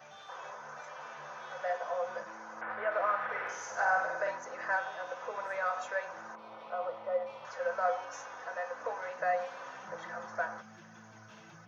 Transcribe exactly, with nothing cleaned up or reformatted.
And then on the other arteries, um, veins that you have, you have the pulmonary artery, uh, which goes to the lungs, and then the pulmonary vein, which comes back